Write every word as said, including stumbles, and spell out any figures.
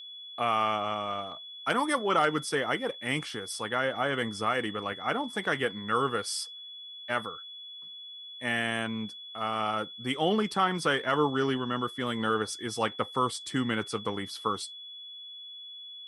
uh, I don't get what I would say. I get anxious. Like I, I have anxiety, but like, I don't think I get nervous ever. And uh, the only times I ever really remember feeling nervous is like the first two minutes of the Leafs' first